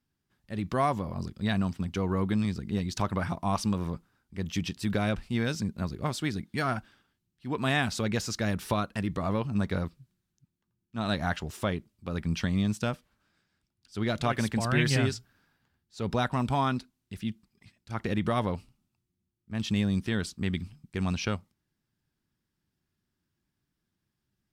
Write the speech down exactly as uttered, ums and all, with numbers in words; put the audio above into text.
Eddie Bravo. I was like, yeah, I know him from like Joe Rogan. He's like, yeah, he's talking about how awesome of a, like a jiu-jitsu guy he is. And I was like, oh, sweet. He's like, yeah, he whipped my ass. So I guess this guy had fought Eddie Bravo in like a, not like actual fight, but like in training and stuff. So we got talking like to sparring, conspiracies. Yeah. So Black Round Pond, if you talk to Eddie Bravo, mention alien theorists, maybe get him on the show.